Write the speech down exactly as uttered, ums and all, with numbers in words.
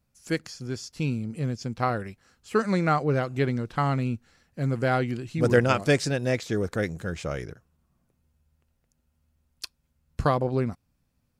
fix this team in its entirety. Certainly not without getting Ohtani and the value that he would. But they're not brought. Fixing it next year with Clayton Kershaw either. Probably not.